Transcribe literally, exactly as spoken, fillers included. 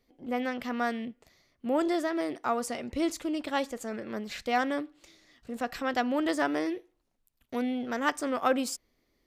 Ländern kann man Monde sammeln, außer im Pilzkönigreich, da sammelt man Sterne. Auf jeden Fall kann man da Monde sammeln. Und man hat so eine Odyssee